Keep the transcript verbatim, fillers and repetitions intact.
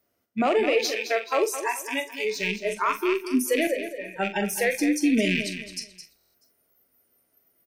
Motivation for post-estimate fusion is often considered of uncertainty management.